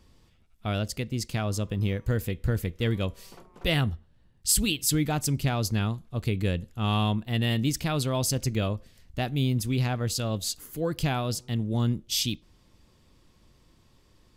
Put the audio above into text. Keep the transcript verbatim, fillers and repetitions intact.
All right, let's get these cows up in here. Perfect, perfect. There we go. Bam. Sweet. So we got some cows now. Okay, good. Um, and then these cows are all set to go. That means we have ourselves four cows and one sheep.